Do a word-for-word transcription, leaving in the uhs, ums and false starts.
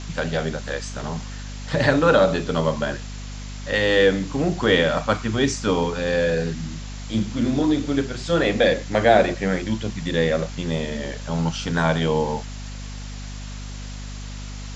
ti tagliavi la testa, no? E allora ho detto no, va bene. Ehm, comunque, a parte questo, eh, in, in un mondo in cui le persone, beh, magari prima di tutto ti direi alla fine è uno scenario